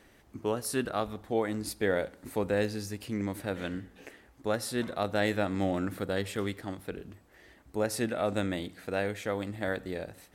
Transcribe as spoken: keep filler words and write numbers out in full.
Blessed are the poor in spirit, for theirs is the kingdom of heaven. Blessed are they that mourn, for they shall be comforted. Blessed are the meek, for they shall inherit the earth.